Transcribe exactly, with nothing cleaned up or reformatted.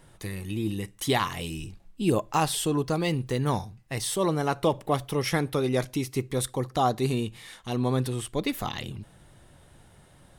Lil Thiae. Io assolutamente no, è solo nella top quattrocento degli artisti più ascoltati al momento su Spotify.